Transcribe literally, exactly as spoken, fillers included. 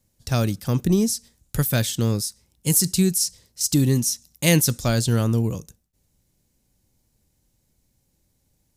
hospitality companies, professionals, institutes, students, and suppliers around the world.